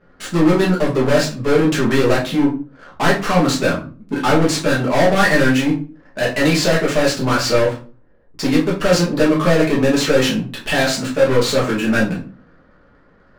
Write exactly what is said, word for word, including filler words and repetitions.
If the women of the West voted to re-elect you, I promised them that I would spend all my energy, at any sacrifice to myself, to get the present Democratic administration to pass the federal suffrage amendment.